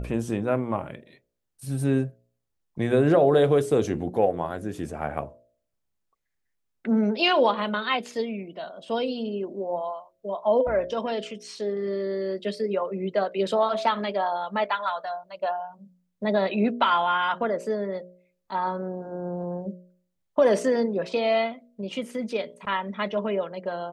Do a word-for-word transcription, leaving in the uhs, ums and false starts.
平时你在买，就是你的肉类会摄取不够吗？还是其实还好？嗯，因为我还蛮爱吃鱼的，所以我我偶尔就会去吃，就是有鱼的，比如说像那个麦当劳的那个那个鱼堡啊，或者是嗯，或者是有些你去吃简餐，它就会有那个